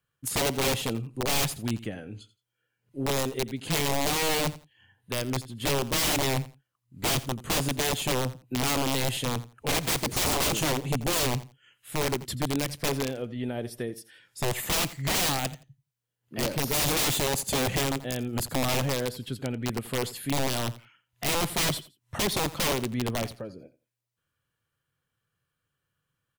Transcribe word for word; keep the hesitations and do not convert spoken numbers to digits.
celebration last weekend when it became known that Mister Joe Biden got the presidential nomination, or got the presidential, he won for the, to be the next president of the United States. So thank God, and yes. congratulations to him and Miz Kamala Harris, which is going to be the first female and the first person of color to be the vice president.